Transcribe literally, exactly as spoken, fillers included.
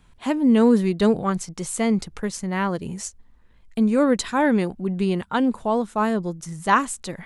Heaven knows we don't want to descend to personalities, and your retirement would be an unqualifiable disaster.